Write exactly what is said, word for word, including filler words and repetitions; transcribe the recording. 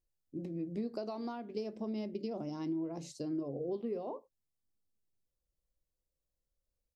B- büyük adamlar bile yapamayabiliyor yani uğraştığında o oluyor.